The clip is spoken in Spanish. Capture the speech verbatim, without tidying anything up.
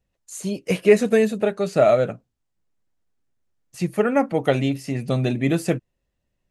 Sí, es que eso también es otra cosa. A ver, si fuera un apocalipsis donde el virus se